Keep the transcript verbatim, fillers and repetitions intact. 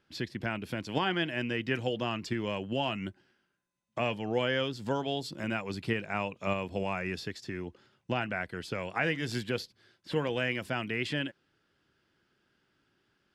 sixty pound defensive lineman, and they did hold on to uh, one of Arroyo's verbals, and that was a kid out of Hawaii, a six two linebacker. So I think this is just sort of laying a foundation.